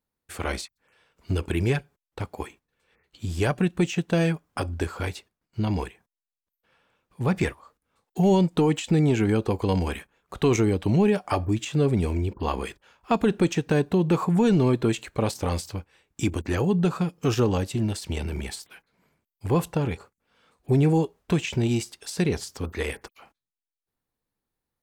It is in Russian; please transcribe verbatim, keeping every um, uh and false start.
фразе. Например, такой. Я предпочитаю отдыхать на море. Во-первых, он точно не живет около моря. Кто живет у моря, обычно в нем не плавает, а предпочитает отдых в иной точке пространства, ибо для отдыха желательно смена места. Во-вторых, у него точно есть средства для этого.